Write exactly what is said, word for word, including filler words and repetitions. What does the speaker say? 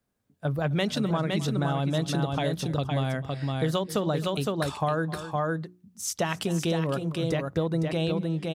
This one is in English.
I've, I've mentioned I've the monarchies of Mao. I mentioned the Pirates of Pugmire. There's also like also like card card stacking game or game deck building game.